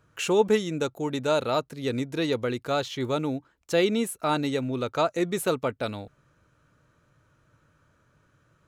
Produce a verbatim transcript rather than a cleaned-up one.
ಕ್ಷೋಭೆಯಿಂದ ಕೂಡಿದ ರಾತ್ರಿಯ ನಿದ್ರೆಯ ಬಳಿಕ ಶಿವನು ಚೈನೀಸ್ ಆನೆಯ ಮೂಲಕ ಎಬ್ಬಿಸಲ್ಪಟ್ಟನು.